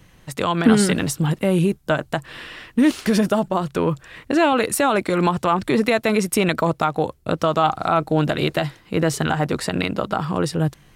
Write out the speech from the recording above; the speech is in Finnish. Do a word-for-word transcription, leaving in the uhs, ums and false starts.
Sitten olen menossa mm. sinne, niin sitten mä olin, että ei hitto, että nytkö se tapahtuu. Ja se oli, se oli kyllä mahtavaa, mutta kyllä se tietenkin sitten siinä kohtaa, kun tuota, kuuntelin itse sen lähetyksen, niin tota, oli sillä, että